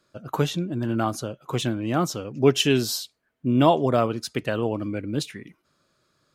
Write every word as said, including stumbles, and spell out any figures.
a question and then an answer, a question and the answer, which is not what I would expect at all in a murder mystery.